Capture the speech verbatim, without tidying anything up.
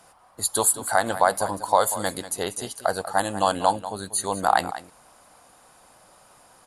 Es durften keine weiteren Käufe mehr getätigt, also keine neuen Long-Positionen mehr eingegangen werden.